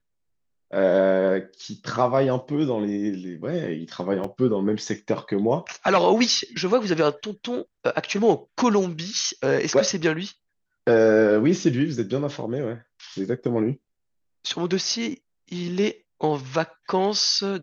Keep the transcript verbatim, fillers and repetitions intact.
euh, qui travaille un peu dans les, les- ouais, il travaille un peu dans le même secteur que moi. Alors oui, je vois que vous avez un tonton euh, actuellement en Colombie. Euh, est-ce que Ouais, c'est bien lui? euh, oui, c'est lui, vous êtes bien informé, ouais. C'est exactement lui. Sur mon dossier, il est en vacances